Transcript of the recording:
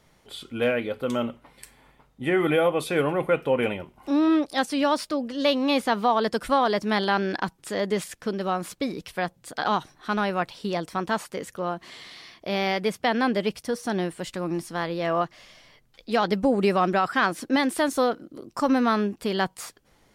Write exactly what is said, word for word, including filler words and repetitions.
läget. Men Julia, vad säger du om den sjätte avdelningen? Mm, alltså jag stod länge i så här valet och kvalet mellan att det kunde vara en spik. För att ja, han har ju varit helt fantastisk. Och, eh, det är spännande, rycktussar nu första gången i Sverige. Och ja, det borde ju vara en bra chans. Men sen så kommer man till att